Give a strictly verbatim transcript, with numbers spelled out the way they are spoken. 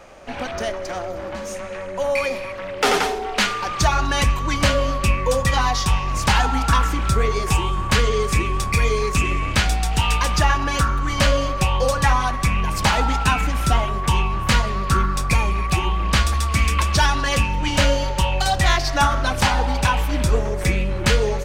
Protectors, oh yeah, a jam make we, oh gosh, that's why we have to praise him, praise him, praise him. A jam make we, oh Lord, that's why we have to thank him, thank him, thank him. A jam make we, oh gosh, now that's why we have to love him, love